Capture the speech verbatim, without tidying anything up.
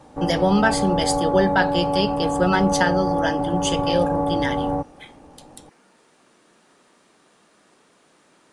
de bombas investigó el paquete, que fue manchado durante un chequeo rutinario.